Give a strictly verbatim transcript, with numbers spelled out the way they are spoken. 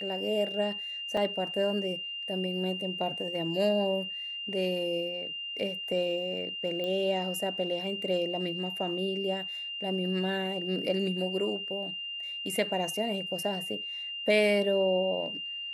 la guerra, o sea, hay partes donde también meten partes de amor, de este, peleas, o sea, peleas entre la misma familia, la misma, el, el mismo grupo y separaciones y cosas así. Pero